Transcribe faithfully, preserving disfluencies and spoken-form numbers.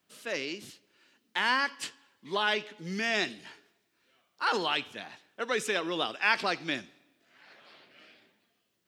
faith, act like men. I like that. Everybody say that real loud. Act like men.